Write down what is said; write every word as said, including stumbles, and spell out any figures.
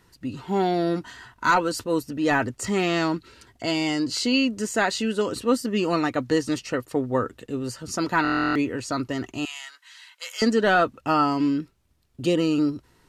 to be home. I was supposed to be out of town. And she decided she was supposed to be on like a business trip for work. It was some kind of retreat or something. And it ended up um, getting